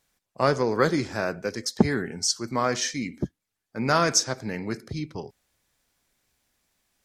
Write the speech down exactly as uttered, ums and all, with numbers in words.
I've already had that experience with my sheep, and now it's happening with people.